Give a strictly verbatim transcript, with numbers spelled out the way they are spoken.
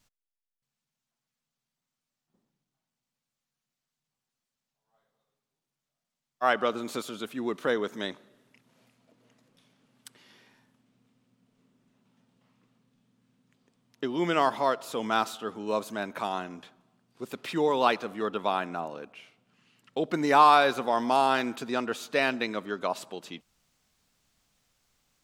All right, brothers and sisters, if you would pray with me. Illumine our hearts, O Master who loves mankind, with the pure light of your divine knowledge. Open the eyes of our mind to the understanding of your gospel teaching.